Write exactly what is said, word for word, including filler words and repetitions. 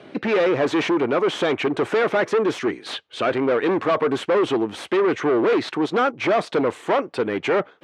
E P A has issued another sanction to Fairfax Industries, citing their improper disposal of spiritual waste was not just an affront to nature,